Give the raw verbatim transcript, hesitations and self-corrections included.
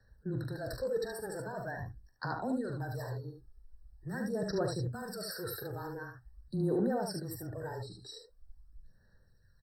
lub dodatkowy czas na zabawę, a oni odmawiali, Nadia czuła się bardzo sfrustrowana i nie umiała sobie z tym poradzić.